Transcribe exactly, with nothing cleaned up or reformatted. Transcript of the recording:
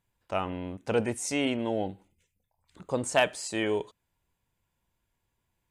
там традиційну концепцію